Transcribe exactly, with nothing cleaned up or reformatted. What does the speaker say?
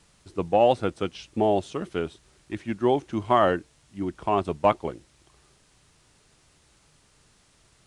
The balls had such small surface, if you drove too hard, you would cause a buckling.